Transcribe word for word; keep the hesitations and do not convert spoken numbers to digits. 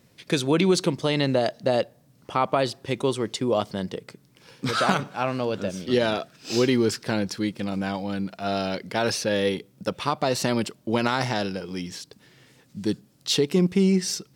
Because Woody was complaining that, that Popeye's pickles were too authentic. Which I don't, I don't know what that means. Yeah, Woody was kind of tweaking on that one. Uh, gotta say, the Popeye sandwich, when I had it at least, the chicken piece